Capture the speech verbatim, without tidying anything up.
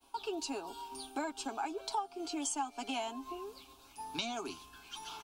Talking to? Bertram, are you talking to yourself again? Mary.